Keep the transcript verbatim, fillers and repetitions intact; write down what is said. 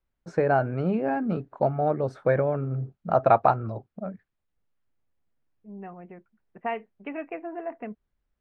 será Negan y cómo los fueron atrapando. Ay, No, yo, o sea, yo creo que esas de las